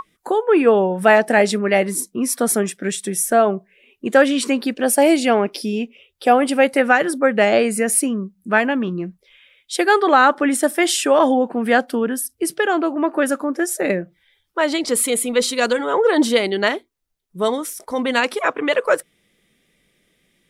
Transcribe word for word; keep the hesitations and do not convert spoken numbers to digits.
Como o Yo vai atrás de mulheres em situação de prostituição, então a gente tem que ir pra essa região aqui, que é onde vai ter vários bordéis e assim, vai na minha. Chegando lá, a polícia fechou a rua com viaturas, esperando alguma coisa acontecer. Mas, gente, assim, esse investigador não é um grande gênio, né? Vamos combinar que é a primeira coisa.